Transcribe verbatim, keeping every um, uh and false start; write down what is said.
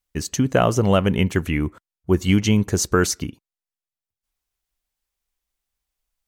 his two thousand eleven interview with Eugene Kaspersky.